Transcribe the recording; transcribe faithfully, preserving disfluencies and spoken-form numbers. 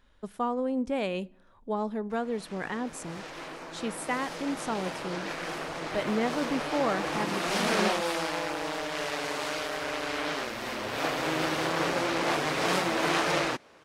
The following day, while her brothers were absent, she sat in solitude, but never before had she